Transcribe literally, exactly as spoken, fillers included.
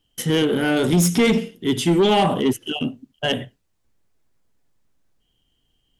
euh, risqué. Et tu vois, et ça- ouais.